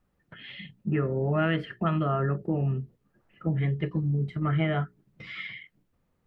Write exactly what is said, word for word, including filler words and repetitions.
Yo a veces cuando hablo con, con gente con mucha más edad,